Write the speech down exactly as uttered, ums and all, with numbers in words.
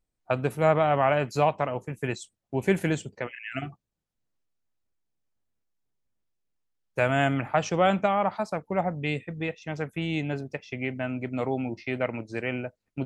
هتضيف لها بقى معلقه زعتر او فلفل اسود، وفلفل اسود كمان يعني. تمام. الحشو بقى انت على حسب كل واحد بيحب يحشي، مثلا في ناس بتحشي جبن، جبنه رومي وشيدر موتزاريلا.